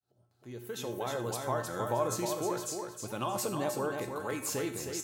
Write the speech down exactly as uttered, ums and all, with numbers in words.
The official wireless partner of Odyssey Sports, with an awesome network and great savings.